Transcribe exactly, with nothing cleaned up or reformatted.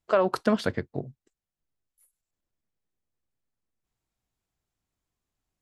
から送ってました、結構。